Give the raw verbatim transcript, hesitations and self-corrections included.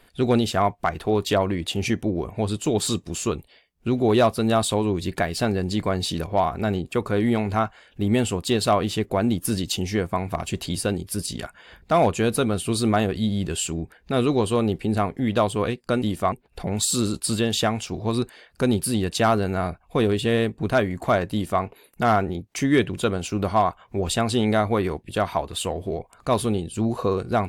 如果你想要摆脱焦虑、情绪不稳或是做事不顺，如果要增加收入以及改善人际关系的话，那你就可以运用它里面所介绍一些管理自己情绪的方法去提升你自己啊。当然我觉得这本书是蛮有意义的书。那如果说你平常遇到说诶跟地方同事之间相处，或是跟你自己的家人啊会有一些不太愉快的地方，那你去阅读这本书的话，我相信应该会有比较好的收获，告诉你如何让